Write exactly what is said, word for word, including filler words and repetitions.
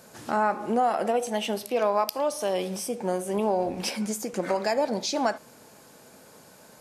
А, ну, давайте начнем с первого вопроса. И действительно, за него действительно благодарна. Чем от...